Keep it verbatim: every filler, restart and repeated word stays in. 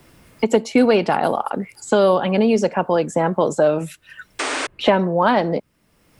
it's a two-way dialogue. So I'm going to use a couple examples of gem one.